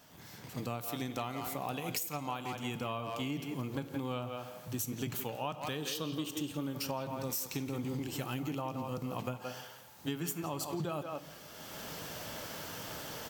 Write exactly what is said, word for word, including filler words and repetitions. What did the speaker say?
Von daher vielen Dank für alle Extrameile, die ihr da geht und nicht nur diesen Blick vor Ort, der ist schon wichtig und entscheidend, dass Kinder und Jugendliche eingeladen werden, aber wir wissen aus guter